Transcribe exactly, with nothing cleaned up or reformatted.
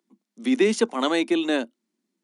വിദേശ പണമയക്കലിന്